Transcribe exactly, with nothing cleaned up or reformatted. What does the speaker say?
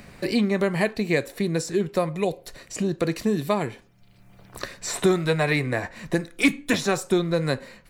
Ingen barmhärtighet finnes utan blott slipade knivar. Stunden är inne, den yttersta stunden